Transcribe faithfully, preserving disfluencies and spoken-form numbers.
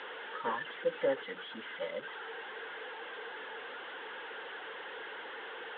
Cross the desert, he said.